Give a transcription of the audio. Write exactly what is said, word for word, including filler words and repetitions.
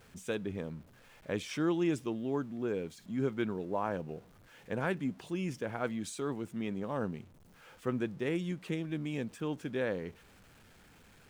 and said to him, "As surely as the Lord lives, you have been reliable, and I'd be pleased to have you serve with me in the army. From the day you came to me until today,